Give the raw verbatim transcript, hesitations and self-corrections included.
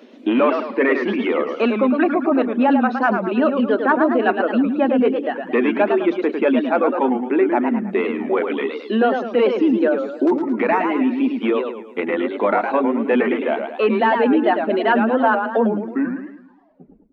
Los Tresillos. El complejo comercial más amplio y dotado de la provincia de Mérida. Dedicado y especializado completamente en muebles. Los Tresillos. Un gran edificio en el corazón de Mérida. En la avenida General Mola once.